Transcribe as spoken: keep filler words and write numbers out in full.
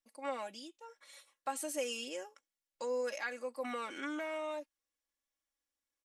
Es como ahorita, pasa seguido, o algo como, no,